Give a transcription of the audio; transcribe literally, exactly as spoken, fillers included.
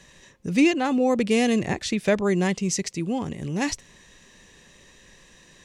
The Vietnam War began in actually February nineteen sixty-one and lasted